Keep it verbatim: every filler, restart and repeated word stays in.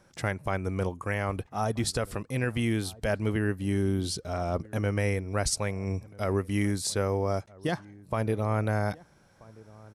try and find the middle ground. Uh, I do stuff from interviews, bad movie reviews, uh, M M A and wrestling uh, reviews. So uh, yeah, find it on uh,